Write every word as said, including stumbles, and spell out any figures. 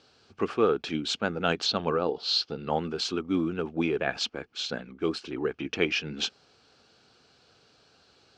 preferred to spend the night somewhere else than on this lagoon of weird aspects and ghostly reputations.